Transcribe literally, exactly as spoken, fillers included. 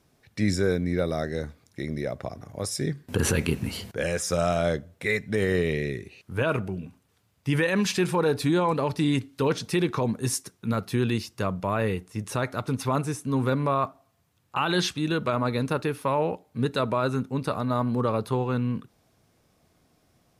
diese Niederlage gegen die Japaner. Ossi? Besser geht nicht. Besser geht nicht. Werbung. Die W M steht vor der Tür und auch die Deutsche Telekom ist natürlich dabei. Sie zeigt ab dem zwanzigsten November alle Spiele bei Magenta T V. Mit dabei sind unter anderem Moderatorinnen